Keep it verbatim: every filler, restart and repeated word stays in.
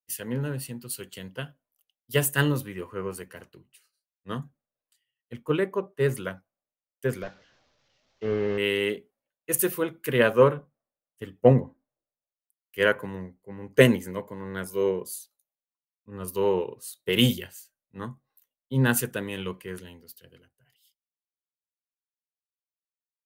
a mil novecientos ochenta, ya están los videojuegos de cartuchos, ¿no? El coleco Tesla, Tesla, eh, este fue el creador del Pongo, que era como un, como un tenis, ¿no? Con unas dos, unas dos perillas, ¿no? Y nace también lo que es la industria del Atari.